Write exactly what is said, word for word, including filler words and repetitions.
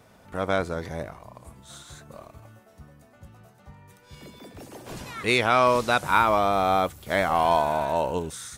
Professor Chaos. Behold the power of chaos.